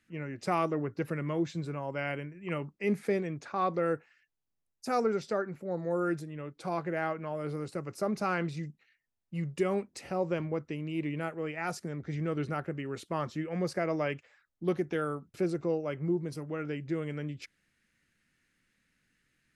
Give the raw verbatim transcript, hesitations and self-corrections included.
you know, your toddler with different emotions and all that. And, you know, infant and toddler, toddlers are starting to form words and, you know, talk it out and all those other stuff. But sometimes you, you don't tell them what they need, or you're not really asking them because you know there's not going to be a response. You almost got to like look at their physical like movements or what are they doing, and then you